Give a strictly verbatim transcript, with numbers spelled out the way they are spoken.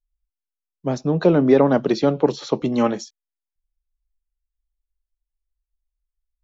Mas nunca lo enviaron a prisión por sus opiniones.